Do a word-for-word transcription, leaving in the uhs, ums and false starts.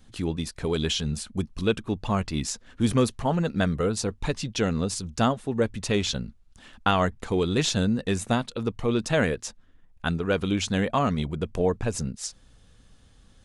fuel these coalitions with political parties whose most prominent members are petty journalists of doubtful reputation. Our coalition is that of the proletariat and the revolutionary army with the poor peasants.